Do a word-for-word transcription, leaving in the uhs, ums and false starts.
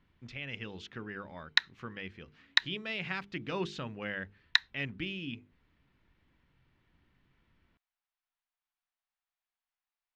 Tannehill's career arc for Mayfield. He may have to go somewhere and be